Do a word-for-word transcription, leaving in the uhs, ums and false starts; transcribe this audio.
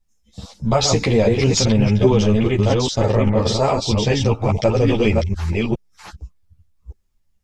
Va ser creat juntament amb dues autoritats per reemplaçar el Consell del Comtat de Dublín.